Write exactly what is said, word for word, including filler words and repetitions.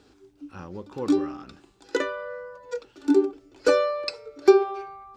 uh, what chord we're on.